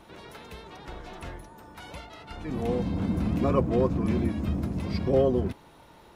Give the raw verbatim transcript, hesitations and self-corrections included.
Na работу или в школу.